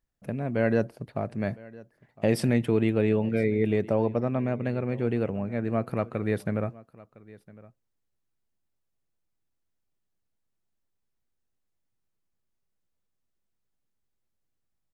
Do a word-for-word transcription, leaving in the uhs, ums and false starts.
है ना, बैठ जाते सब साथ में। ऐसे नहीं चोरी करी होंगे, ये लेता होगा, पता ना मैं अपने घर में चोरी करूंगा क्या, दिमाग खराब कर दिया इसने मेरा।